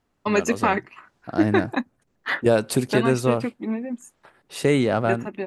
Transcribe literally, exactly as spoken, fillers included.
bunlar o Amacı zaman. farklı. Aynen. Ya Sen Türkiye'de aşçıyı zor. çok bilmediğim misin? Şey ya, Ya ben tabii.